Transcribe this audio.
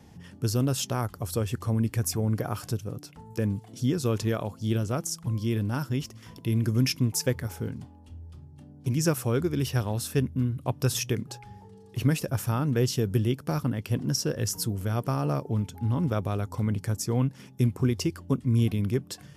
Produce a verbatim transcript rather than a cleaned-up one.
besonders stark auf solche Kommunikation geachtet wird. Denn hier sollte ja auch jeder Satz und jede Nachricht den gewünschten Zweck erfüllen. In dieser Folge will ich herausfinden, ob das stimmt. Ich möchte erfahren, welche belegbaren Erkenntnisse es zu verbaler und nonverbaler Kommunikation in Politik und Medien gibt